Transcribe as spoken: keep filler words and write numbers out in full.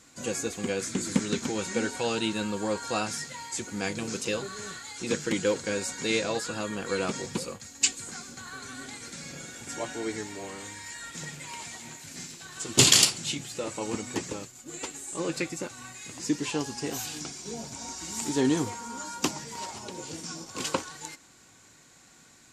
Just this one, guys. This is really cool. It's better quality than the World Class Super Magnum with tail. These are pretty dope, guys. They also have them at Red Apple, so let's walk over here more. Some cheap stuff I wouldn't pick up. Oh, look, check these out. Super shells with tail. These are new.